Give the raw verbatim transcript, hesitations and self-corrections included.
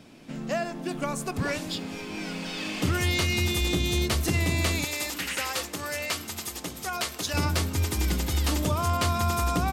Help you cross the bridge. Greetings I bring from Jah.